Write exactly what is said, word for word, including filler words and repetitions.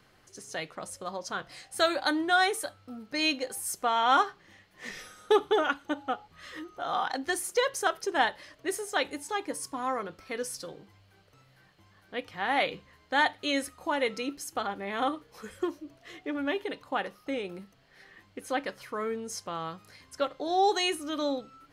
Just stay cross for the whole time. So a nice big spa. Oh, and the steps up to that. This is like, it's like a spa on a pedestal. Okay, that is quite a deep spa now. We're making it quite a thing. It's like a throne spa. It's got all these little